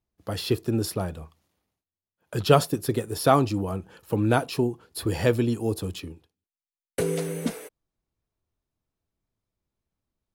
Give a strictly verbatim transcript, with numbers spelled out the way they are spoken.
by shifting the slider. Adjust it to get the sound you want from natural to heavily auto-tuned.